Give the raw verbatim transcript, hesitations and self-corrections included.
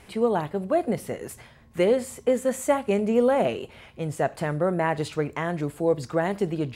to a lack of witnesses. This is the second delay. In September, Magistrate Andrew Forbes granted the